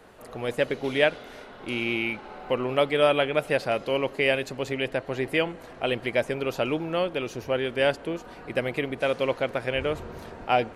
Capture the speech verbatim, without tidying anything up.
como decía, peculiar, y por un lado quiero dar las gracias a todos los que han hecho posible esta exposición, a la implicación de los alumnos, de los usuarios de Astus, y también quiero invitar a todos los cartageneros a